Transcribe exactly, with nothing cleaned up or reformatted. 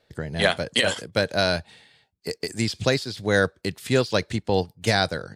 right now. Yeah, but, yeah. but, but, uh, it, it, these places where it feels like people gather,